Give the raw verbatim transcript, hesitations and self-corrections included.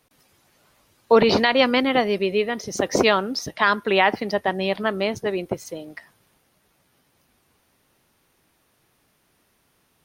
Originàriament era dividida en sis seccions, que ha ampliat fins a tenir-ne més de vint-i-cinc.